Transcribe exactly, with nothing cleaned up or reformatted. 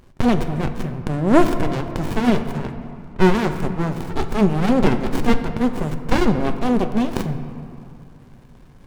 introduction to usefulness to science, or else it was innuendo that set the princess burning with indignation.